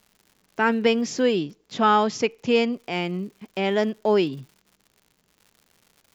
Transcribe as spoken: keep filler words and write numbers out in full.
Tan Beng Swee Chau Sik Ting and Alan Oei